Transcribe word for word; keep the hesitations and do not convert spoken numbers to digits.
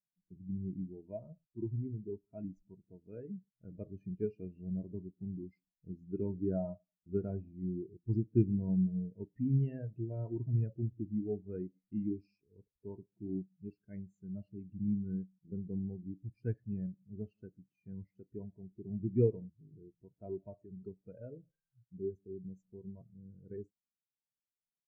w gminie Iłowa. Uruchomimy go w hali sportowej. Bardzo się cieszę, że Narodowy Fundusz Zdrowia wyraził pozytywną opinię dla uruchomienia punktu w Iłowej i już od wtorku mieszkańcy naszej gminy będą mogli powszechnie zaszczepić się szczepionką, którą wybiorą w portalu pacjent kropka gov kropka pe el, bo jest to jedna z form rejestracji.